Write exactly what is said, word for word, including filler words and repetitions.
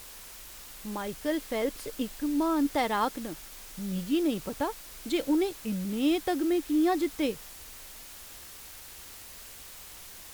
Michael Phelps इक म्हान तैराक न। मिगी नेईं पता जे उ'नें इन्ने तगमे कि'यां जित्ते!